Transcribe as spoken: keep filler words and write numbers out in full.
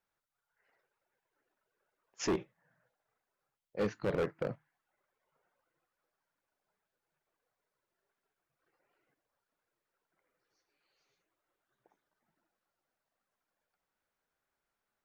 Sí, es correcto.